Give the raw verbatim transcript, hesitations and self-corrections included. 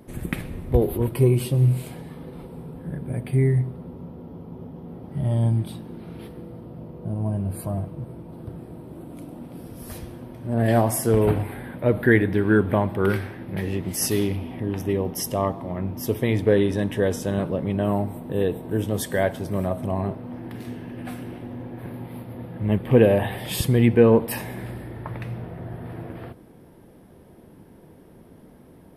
bolt location right back here, and another one in the front. And I also upgraded the rear bumper, and as you can see, here's the old stock one. So if anybody's interested in it, let me know. It there's no scratches, no nothing on it. And I put a Smittybilt